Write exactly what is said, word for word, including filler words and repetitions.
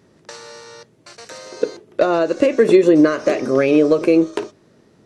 Uh, the paper is usually not that grainy looking.